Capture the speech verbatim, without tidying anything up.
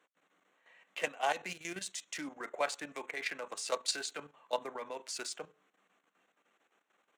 Can I be used to request invocation of a subsystem on the remote system?